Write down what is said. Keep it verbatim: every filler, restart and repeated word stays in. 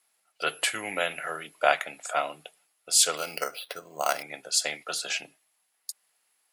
The two men hurried back and found the cylinder still lying in the same position.